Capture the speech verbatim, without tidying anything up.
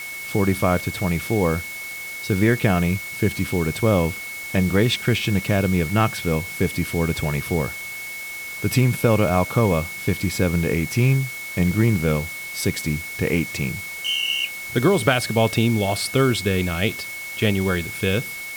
forty-five to twenty-four, Sevier County, fifty-four to twelve, and Grace Christian Academy of Knoxville, fifty-four to twenty-four. The team fell to Alcoa, fifty-seven to eighteen, and Greenville, sixty to eighteen. The girls basketball team lost Thursday night, January the fifth,